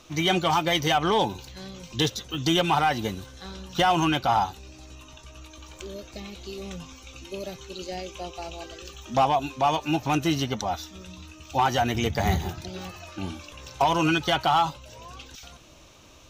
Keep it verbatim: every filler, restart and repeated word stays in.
DM के वहाँ गए थे आप लोग, डीएम महाराजगंज, क्या उन्होंने कहा? वो कहे कि गोरखपुर जाए बाबा बाबा बाबा मुख्यमंत्री जी के पास वहाँ जाने के लिए कहे हैं। और उन्होंने क्या कहा?